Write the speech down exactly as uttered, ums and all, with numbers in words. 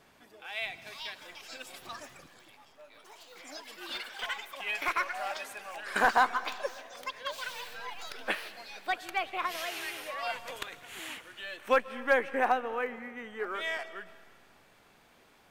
Ah, yeah, Coach got the try this at home. Flex your back out of the way you can get right. We're good. Flex your back out of the way you can get right.